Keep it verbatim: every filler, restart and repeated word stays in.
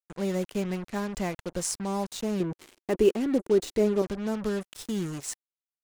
They came in contact with a small chain, at the end of which dangled a number of keys.